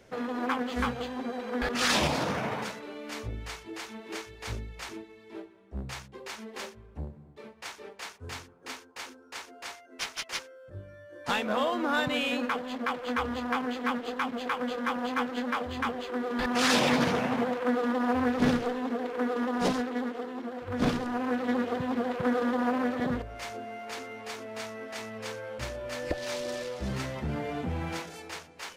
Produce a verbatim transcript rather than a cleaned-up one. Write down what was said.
I'm home, honey. Ouch, ouch, ouch, ouch, ouch, ouch, ouch, ouch, ouch, ouch,